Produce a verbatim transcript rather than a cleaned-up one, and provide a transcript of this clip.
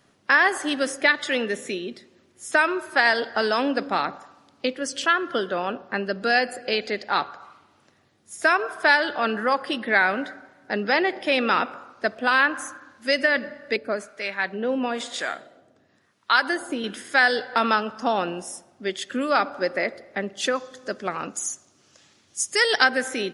As he was scattering the seed, some fell along the path. It was trampled on, and the birds ate it up. Some fell on rocky ground, and when it came up, the plants withered because they had no moisture. Other seed fell among thorns, which grew up with it and choked the plants. Still other seed